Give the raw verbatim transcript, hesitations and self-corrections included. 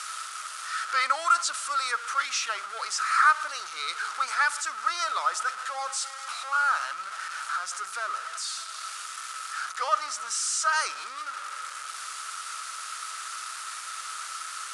But in order to fully appreciate what is happening here, we have to realise that God's plan has developed. God is the same